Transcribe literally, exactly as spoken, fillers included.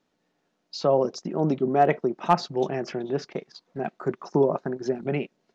So it's the only grammatically possible answer in this case, and that could clue off an examinee.